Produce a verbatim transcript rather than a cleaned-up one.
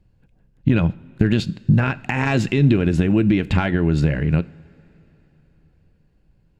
you know, they're just not as into it as they would be if Tiger was there, you know.